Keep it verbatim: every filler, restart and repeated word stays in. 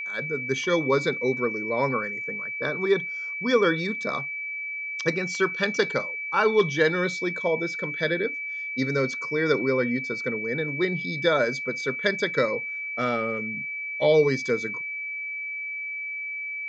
uh, the, the show wasn't overly long or anything like that. And we had Wheeler Yuta against Serpentico. I will generously call this competitive, even though it's clear that Wheeler Yuta is going to win. And when he does, but Serpentico um, always does a